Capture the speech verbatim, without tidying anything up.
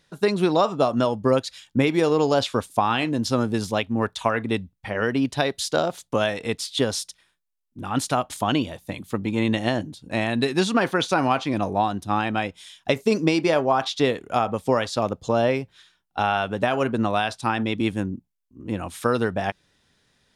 the things we love about Mel Brooks, maybe a little less refined than some of his like more targeted parody type stuff, but it's just nonstop funny, I think, from beginning to end. And this was my first time watching it in a long time. I, I think maybe I watched it uh, before I saw the play, uh, but that would have been the last time, maybe even, you know, further back.